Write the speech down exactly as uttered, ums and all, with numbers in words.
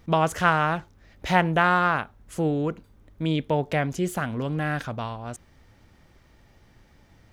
บอสคะแพนด้าฟู้ดมีโปรแกรมที่สั่งล่วงหน้าค่ะบอส